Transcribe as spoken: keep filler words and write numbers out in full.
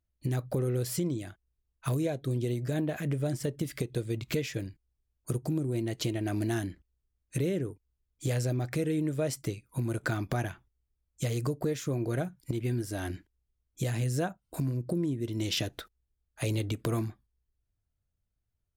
na Kololo Senior aho yatungire Uganda Advanced Certificate of Education orukumi rwenda kyenda na munana. Rero yaza Makerere University omuri Kampala yayiga kweshongora n'eby'emizaano. Yaheza omu nkumi ibiri n'eshatu aine diploma.